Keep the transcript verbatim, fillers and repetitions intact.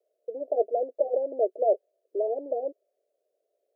मी वडिलांकडे म्हटलं, लहान लहान